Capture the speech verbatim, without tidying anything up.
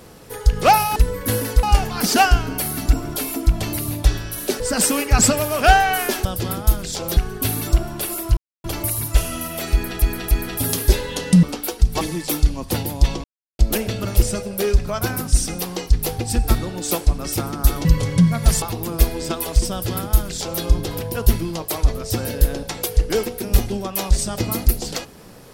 Oh, maçã. Se a swingação vai morrer. De uma foto, lembrança do meu coração, sentado no sofá da sala, cada falamos a nossa paixão. Eu digo a palavra certa, eu canto a nossa paixão.